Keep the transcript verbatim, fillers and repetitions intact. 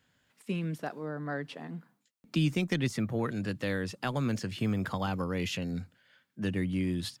themes that were emerging. Do you think that it's important that there's elements of human collaboration that are used